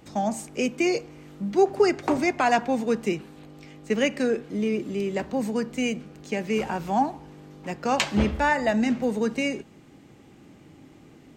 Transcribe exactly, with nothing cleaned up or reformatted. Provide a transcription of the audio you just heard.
France étaient beaucoup éprouvés par la pauvreté. C'est vrai que les, les, la pauvreté qu'il y avait avant, d'accord, n'est pas la même pauvreté